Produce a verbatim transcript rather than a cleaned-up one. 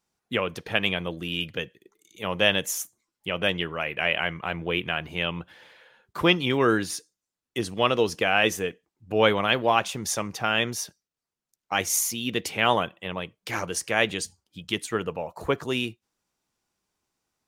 you know, depending on the league, but you know, then it's, you know, then you're right. I, I'm, I'm waiting on him. Quinn Ewers is one of those guys that, boy, when I watch him sometimes, I see the talent and I'm like, God, this guy just, he gets rid of the ball quickly.